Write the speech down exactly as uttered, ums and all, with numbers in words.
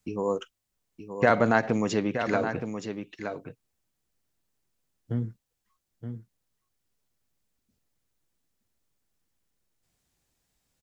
और क्या बना के मुझे भी क्या बना खिलाओगे? के मुझे भी खिलाओगे? हम्म। हम्म।